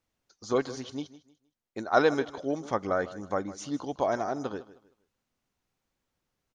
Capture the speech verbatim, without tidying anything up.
sollte sich nicht in allem mit Chrom vergleichen, weil die Zielgruppe eine andere